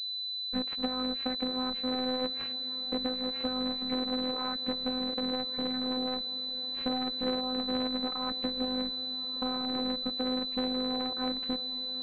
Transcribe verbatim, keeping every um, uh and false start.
It's one second last words. It doesn't sound as good when you activate and let me know it. So if you wanna be able to activate, I wanna put the Q and keep